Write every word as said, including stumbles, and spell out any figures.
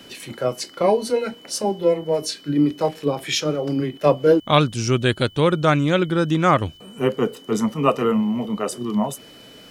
identificați cauzele sau doar v-ați limitat la afișarea unui tabel? Alt judecător, Daniel Grădinaru. Repet, prezentând datele în modul în care ați făcut dumneavoastră,